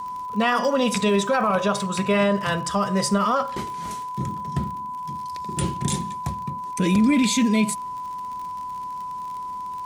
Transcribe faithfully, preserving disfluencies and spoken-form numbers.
Now all we need to do is grab our adjustables again and tighten this nut up. But you really shouldn't need to